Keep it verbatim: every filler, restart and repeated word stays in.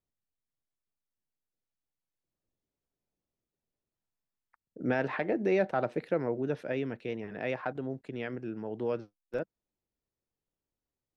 ما الحاجات ديت على فكرة موجودة في أي مكان، يعني أي حد ممكن يعمل الموضوع ده.